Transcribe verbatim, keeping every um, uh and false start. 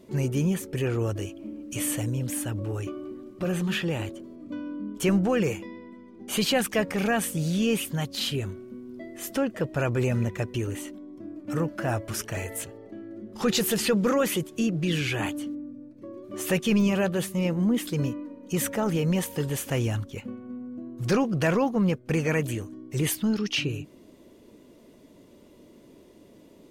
наедине с природой и с самим собой, поразмышлять. Тем более, сейчас как раз есть над чем. Столько проблем накопилось. Рука опускается. Хочется все бросить и бежать. С такими нерадостными мыслями искал я место для стоянки. Вдруг дорогу мне преградил лесной ручей.